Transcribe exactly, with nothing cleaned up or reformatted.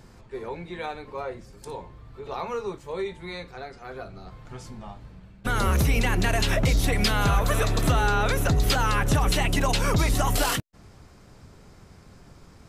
그러니까 연기를 하는 과에 있어서 그래서 아무래도 저희 중에 가장 잘하지 않나. 그렇습니다.